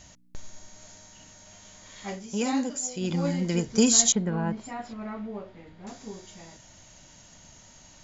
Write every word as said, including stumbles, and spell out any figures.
Яндекс фильмы две тысячи двадцать.